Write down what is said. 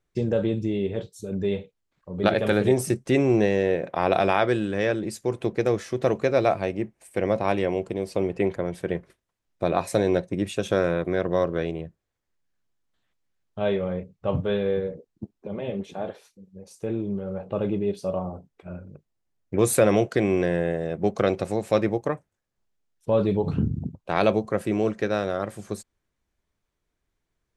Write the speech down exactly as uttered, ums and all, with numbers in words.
ستين ده بيدي هرتز قد ايه؟ او لا، بيدي ال كام ثلاثين فريم؟ ستين آه، على العاب اللي هي الاي سبورت وكده والشوتر وكده، لا هيجيب فريمات عاليه، ممكن يوصل ميتين كمان فريم. فالاحسن انك تجيب شاشه مية واربعة واربعين يعني. ايوه ايوه. طب آه، تمام. مش عارف ستيل محتار اجيب ايه بصراحه. ك- بص انا ممكن آه، بكره، انت فوق فاضي بكره؟ فاضي بكره. تعالى بكره في مول كده انا عارفه في وسط